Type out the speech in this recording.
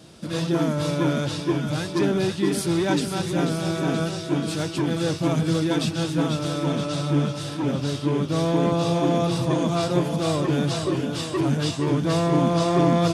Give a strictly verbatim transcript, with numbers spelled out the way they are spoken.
پنجه بگی سویش مزن، چکمه به پهلویش نزن. لب گودال خواهر افتاده ته گودال